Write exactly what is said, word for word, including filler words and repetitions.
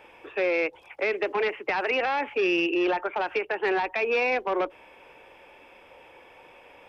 Se, eh, te pones, te abrigas y, y la cosa, la fiesta es en la calle, por lo